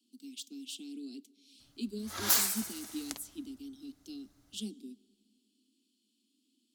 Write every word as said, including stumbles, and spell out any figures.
lakást vásárolt. Igaz, őt a hitelpiac hidegen hagyta. Zsebből